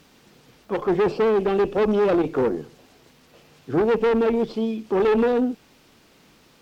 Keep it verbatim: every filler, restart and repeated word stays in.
pour que j'essaie dans les premiers à l'école. Je vous ai fait maille aussi pour les mômes.